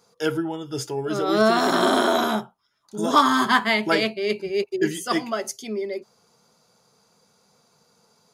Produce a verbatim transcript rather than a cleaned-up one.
every one of the stories that we've uh, taken. Like, why? Like, if you, so like, much communication.